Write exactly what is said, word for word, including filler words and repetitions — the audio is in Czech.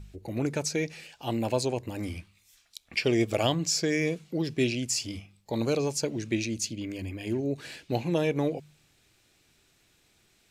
komunikaci a navazovat na ní. Čili v rámci už běžící konverzace, už běžící výměny mailů mohl najednou